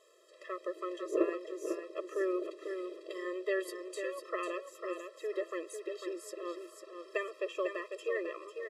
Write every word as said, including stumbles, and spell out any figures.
copper fungicide is approved, and there's two products with two different species of beneficial bacterium.